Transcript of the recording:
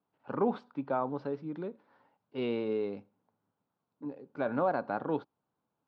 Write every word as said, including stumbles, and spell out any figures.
rústica, vamos a decirle. eh, Claro, no barata, rústica.